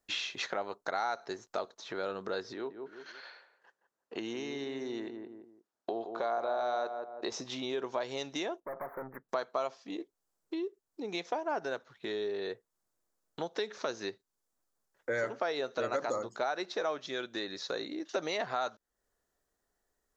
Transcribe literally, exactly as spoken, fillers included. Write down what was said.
escravocratas e tal que tiveram no Brasil. E o cara, esse dinheiro vai rendendo, vai passando de pai para filho e ninguém faz nada, né? Porque não tem o que fazer. É, Você não vai entrar é na verdade. casa do cara e tirar o dinheiro dele. Isso aí também é errado.